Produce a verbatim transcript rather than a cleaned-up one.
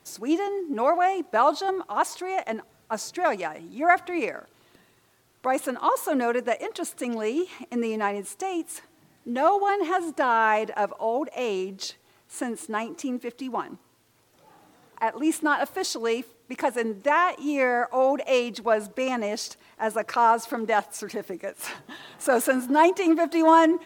Sweden, Norway, Belgium, Austria, and Australia year after year. Bryson also noted that, interestingly, in the United States, no one has died of old age since nineteen fifty-one. At least not officially, because in that year, old age was banished as a cause from death certificates. So since nineteen fifty-one,